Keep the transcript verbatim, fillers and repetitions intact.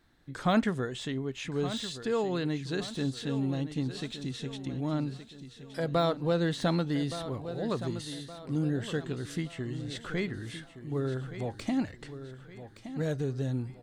controversy, which was controversy, still in existence still in nineteen sixty sixty-one, about whether some of these, well, all of these lunar circular features, these craters, were volcanic rather than